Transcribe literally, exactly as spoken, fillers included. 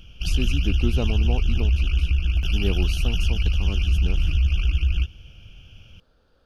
Saisie de deux amendements identiques, numéro cinq cent quatre-vingt-dix-neuf